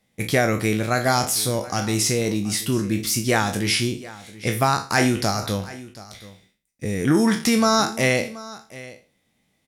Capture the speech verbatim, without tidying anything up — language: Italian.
È chiaro che il ragazzo ha dei seri disturbi psichiatrici e va aiutato. Eh, l'ultima è